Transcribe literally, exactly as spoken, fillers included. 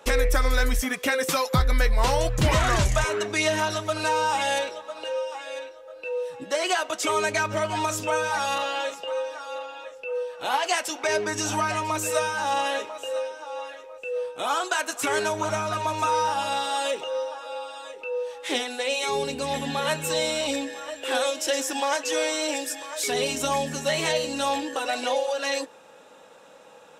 Can it tell them, let me see the candy so I can make my own porno. It's about to be a hell of a night. They got Patron, I got purple in my Sprite. I got two bad bitches right on my side. I'm about to turn up with all of my might. And they only going for my team. I'm chasing my dreams. Shades on cause they hating them, but I know it ain't.